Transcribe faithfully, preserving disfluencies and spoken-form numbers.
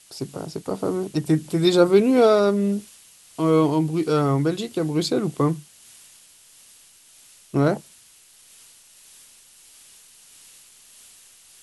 C'est pas, c'est pas fameux. Et t'es t'es déjà venu à, euh, en, Bru- euh, en Belgique, à Bruxelles ou pas? Ouais.